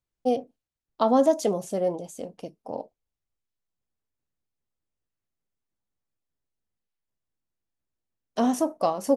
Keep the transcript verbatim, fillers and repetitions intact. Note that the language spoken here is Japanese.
で、泡立ちもするんですよ、結構。あ、そっか、そ